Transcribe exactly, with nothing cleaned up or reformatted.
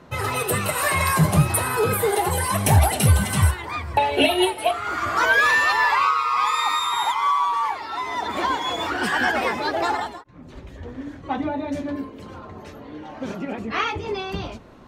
maju maju maju maju maju maju. Aja nih.